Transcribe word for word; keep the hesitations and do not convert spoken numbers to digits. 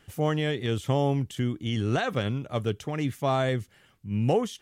California is home to eleven of the twenty-five most